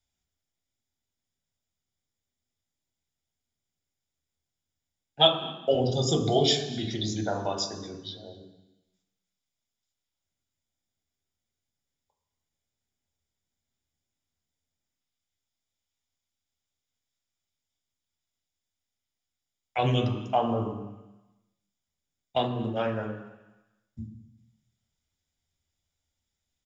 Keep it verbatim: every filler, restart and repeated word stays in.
Ha, ortası boş bir frisbeeden bahsediyoruz yani. Anladım, anladım. Anladım, aynen.